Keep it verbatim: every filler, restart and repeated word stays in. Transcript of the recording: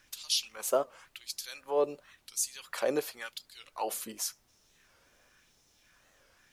Taschenmesser durchtrennt worden, das jedoch keine Fingerabdrücke aufwies.